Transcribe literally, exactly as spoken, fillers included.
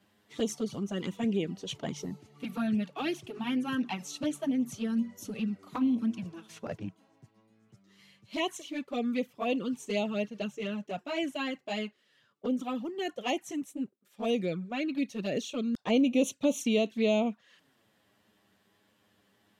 Christus und sein Evangelium zu sprechen. Wir wollen mit euch gemeinsam als Schwestern in Zion zu ihm kommen und ihm nachfolgen. Herzlich willkommen, wir freuen uns sehr heute, dass ihr dabei seid bei unserer hundertdreizehnten Folge. Meine Güte, da ist schon einiges passiert. Wir